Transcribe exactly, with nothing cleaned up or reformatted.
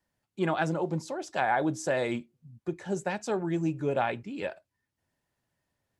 you know, as an open source guy, I would say, because that's a really good idea.